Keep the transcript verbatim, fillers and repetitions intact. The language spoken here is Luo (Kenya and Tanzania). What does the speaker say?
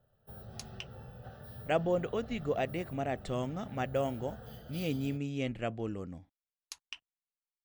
Rabond odhigo adek maratong' madongo nie nyim yiend rabolono.